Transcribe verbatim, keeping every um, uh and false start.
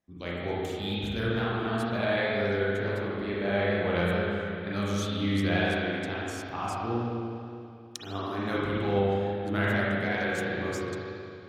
like, will keep their mountain mouse bag or their trail tortilla bag or whatever, and they'll just use that as many times as possible. Um, I know people as a matter of fact, the guy that I spent most of the